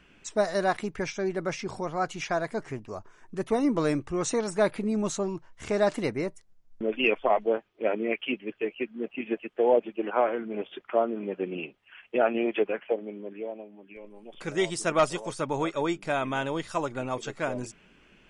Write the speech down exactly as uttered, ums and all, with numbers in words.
سوپای عێراقی پێشڕەوی لە بەشی خۆرهەڵاتی شارەکە کردووە. دەتوانین بڵێن پرۆسەی ڕزگارکردنی مووسڵ خێراترە بێت؟ عملية صعبة يعني أكيد بالتأكيد نتيجة التواجد الهائل من السكان المدنيين. يعني يوجد أكثر من مليون ومليون ونصف. کردێکی سەربازی قورسە بەهۆی ئەوەی کە مانەوەی خەڵک لە ناوچەکە